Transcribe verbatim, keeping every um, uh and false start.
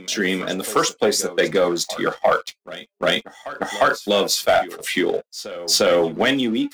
stream, and the first place that they go is to your heart, right? Right? Your heart loves fat for fuel. So when you eat